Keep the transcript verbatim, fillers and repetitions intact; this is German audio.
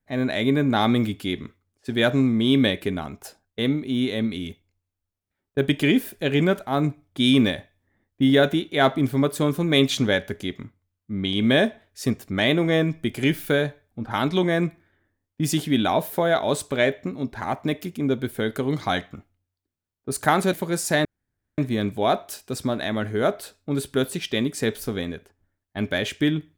einen eigenen Namen gegeben. Sie werden Meme genannt. M E M E. Der Begriff erinnert an Gene, die ja die Erbinformation von Menschen weitergeben. Meme sind Meinungen, Begriffe und Handlungen, die sich wie Lauffeuer ausbreiten und hartnäckig in der Bevölkerung halten. Das kann so einfaches sein wie ein Wort, das man einmal hört und es plötzlich ständig selbst verwendet. Ein Beispiel: